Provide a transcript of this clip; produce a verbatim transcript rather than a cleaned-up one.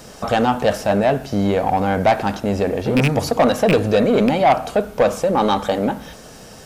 Entraîneur personnel, puis on a un bac en kinésiologie. Mm-hmm. C'est pour ça qu'on essaie de vous donner les meilleurs trucs possibles en entraînement.